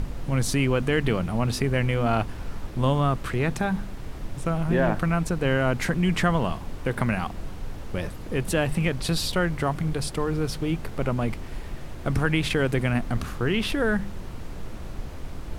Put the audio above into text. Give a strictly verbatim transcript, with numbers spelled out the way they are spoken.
I want to see what they're doing. I want to see their new uh, Loma Prieta. Is that how yeah. you pronounce it? Their uh, tr- new tremolo they're coming out with. It's uh, I think it just started dropping to stores this week, but I'm like, I'm pretty sure they're gonna. I'm pretty sure